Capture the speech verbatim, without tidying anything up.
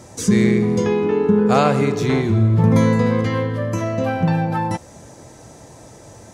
se arredio.